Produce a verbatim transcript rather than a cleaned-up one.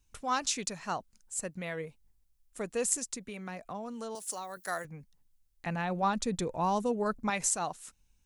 "I want you to help," said Mary, "for this is to be my own little flower garden, and I want to do all the work myself.